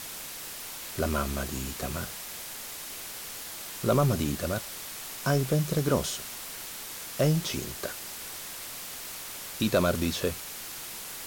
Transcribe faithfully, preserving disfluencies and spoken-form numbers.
la mamma di Itamar. La mamma di Itamar ha il ventre grosso, è incinta. Itamar dice: